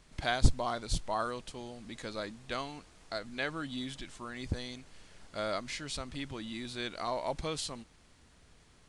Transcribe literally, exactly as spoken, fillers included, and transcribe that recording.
pass by the spiral tool because I don't, I've never used it for anything. Uh, I'm sure some people use it. I'll, I'll post some